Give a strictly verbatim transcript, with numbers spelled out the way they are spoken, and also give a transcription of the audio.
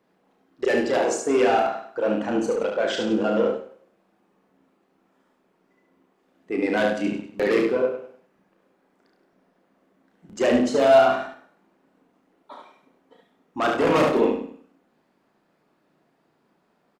ज्यांच्या हस्ते या ग्रंथांचं प्रकाशन झालं ते निनादजी बेडेकर, ज्यांच्या माध्यमातून